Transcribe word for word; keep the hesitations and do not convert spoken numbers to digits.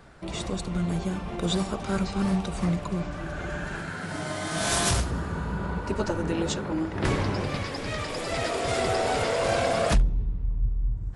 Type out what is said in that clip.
Και στο στην Παναγιά πως δεν θα πάρω πάνω μου το φωνικό. Τίποτα δεν τελείωσε ακόμα.